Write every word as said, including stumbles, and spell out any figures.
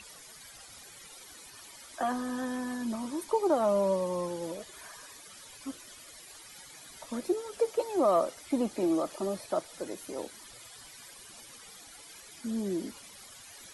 あー、どこだろう。個人的にはフィリピンは楽しかったですよ。うん。